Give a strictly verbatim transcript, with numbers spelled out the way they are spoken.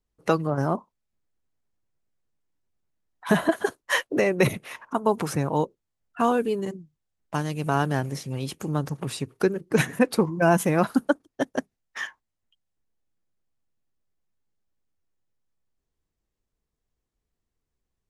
어떤 거요? 네네. 한번 보세요. 어, 하얼빈은 만약에 마음에 안 드시면 이십 분만 더 보시고 끊, 끊, 종료하세요.